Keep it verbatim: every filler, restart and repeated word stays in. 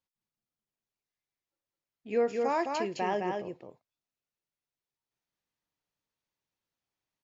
You're, You're far, far too, too valuable. valuable.